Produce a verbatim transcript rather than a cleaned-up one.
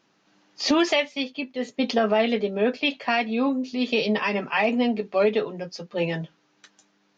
Zusätzlich gibt es mittlerweile die Möglichkeit, Jugendliche in einem eigenen Gebäude unterzubringen.